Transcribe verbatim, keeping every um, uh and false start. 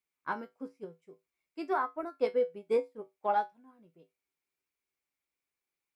आमे खुशी अछु किंतु आपण केबे विदेश रु कलाधन आनिबे